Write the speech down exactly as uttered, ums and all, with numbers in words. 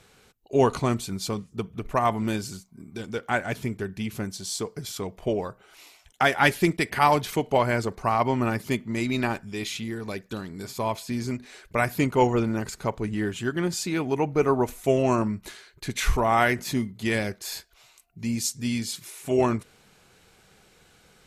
or Clemson. So the the problem is, is that, that I, I think their defense is so is so poor. I, I think that college football has a problem, and I think maybe not this year, like during this offseason, but I think over the next couple of years, you're going to see a little bit of reform to try to get these these foreign